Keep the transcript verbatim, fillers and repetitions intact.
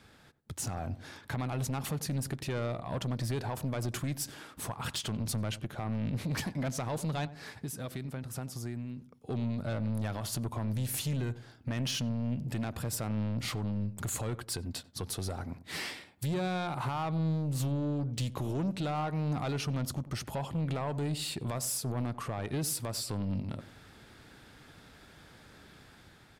bezahlen. Kann man alles nachvollziehen. Es gibt hier automatisiert haufenweise Tweets. Vor acht Stunden zum Beispiel kam ein ganzer Haufen rein. Ist auf jeden Fall interessant zu sehen, um ähm, ja rauszubekommen, wie viele Menschen den Erpressern schon gefolgt sind, sozusagen. Wir haben so die Grundlagen alle schon ganz gut besprochen, glaube ich, was WannaCry ist, was so ein